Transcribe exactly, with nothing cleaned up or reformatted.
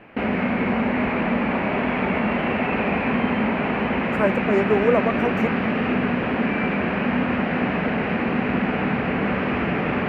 ใครจะไปรู้ล่ะว่าเขาคิด